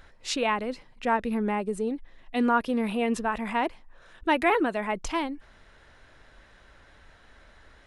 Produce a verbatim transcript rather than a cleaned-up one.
she added, dropping her magazine and locking her hands about her head. My grandmother had ten.